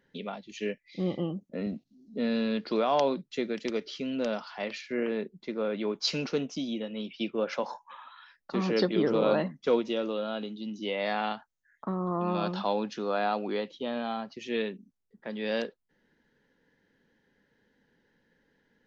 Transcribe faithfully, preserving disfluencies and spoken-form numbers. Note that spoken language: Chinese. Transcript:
迷吧，就是嗯嗯嗯嗯，主要这个这个听的还是这个有青春记忆的那一批歌手，就是比如说周杰伦啊、林俊杰呀、啊，什么陶喆呀、五月天啊，就是感觉